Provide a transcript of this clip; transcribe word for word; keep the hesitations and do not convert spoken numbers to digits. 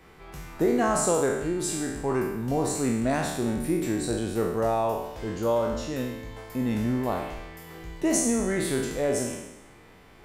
They now saw their previously reported mostly masculine features such as their brow, their jaw and chin in a new light. This new research adds an